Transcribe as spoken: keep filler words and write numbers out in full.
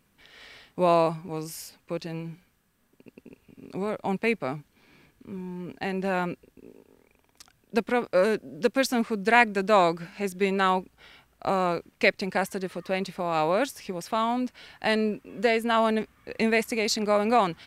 well, was put in on paper. Mm, and um, the, pro uh, the person who dragged the dog has been now uh, kept in custody for twenty-four hours. He was found, and there is now an investigation going on.